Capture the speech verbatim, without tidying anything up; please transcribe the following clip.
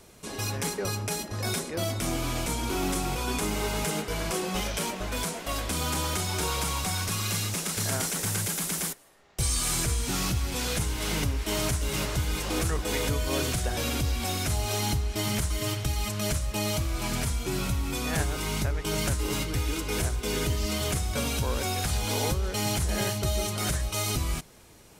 There we go. Down we go. Okay. Hmm. I wonder what we do about this time. Yeah, that makes sense. What do we do then? Do we just look for like a score there or something?